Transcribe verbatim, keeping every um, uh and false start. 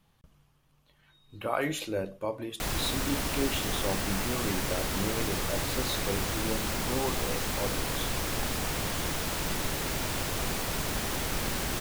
Dirichlet published simplifications of the theory that made it accessible to a broader audience.